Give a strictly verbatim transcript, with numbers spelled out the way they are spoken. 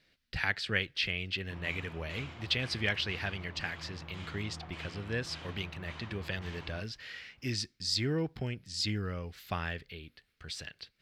tax rate change in a negative way, the chance of you actually having your taxes increased because of this or being connected to a family that does is zero point zero five eight percent.